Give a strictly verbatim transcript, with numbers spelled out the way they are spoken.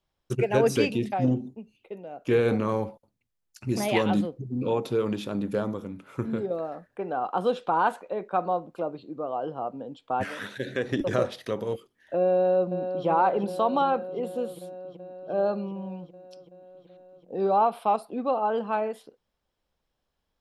Das genaue Gegenteil. Genau. Genau. Gehst naja, du an also, die Orte und ich an die wärmeren. Ja, genau. Also Spaß äh, kann man, glaube ich, überall haben in Spanien. Ja, ich glaube auch. Ähm, ja, im Sommer ist es ähm, ja fast überall heiß.